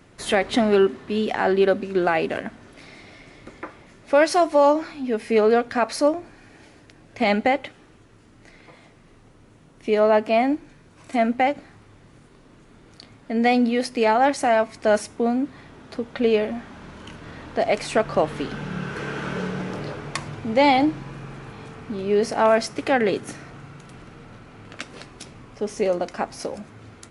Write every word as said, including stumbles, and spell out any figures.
stretching will be a little bit lighter. First of all, you fill your capsule, tamp it, fill again, tamp it, and then use the other side of the spoon to clear the extra coffee. Then use our sticker lids to seal the capsule.